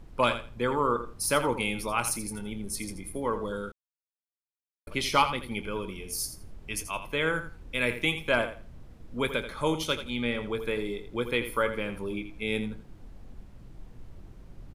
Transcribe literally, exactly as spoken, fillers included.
But there were several games last season and even the season before where his shot-making ability is is up there. And I think that with a coach like Ime and with a with a Fred VanVleet in